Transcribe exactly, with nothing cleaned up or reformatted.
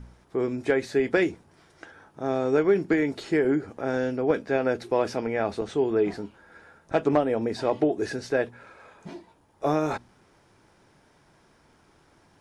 from J C B. Uh, they were in B and Q, and I went down there to buy something else. I saw these and had the money on me, so I bought this instead. Uh,